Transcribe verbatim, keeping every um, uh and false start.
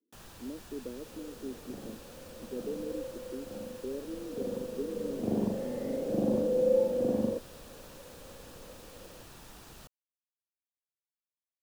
ਮੈਂ ਉਦਾਸ ਮਹਿਸੂਸ ਕੀਤਾ ਜਦੋਂ ਮੇਰੀ ਛੁੱਟੀ ਏਅਰਲਾਈਨ ਦੁਆਰਾ ਗੁੰਮ ਹੋਣ